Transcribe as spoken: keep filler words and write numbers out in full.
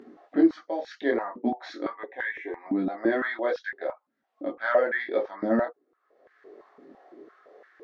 Principal Skinner books a vacation with a Mary Westiger, a parody of American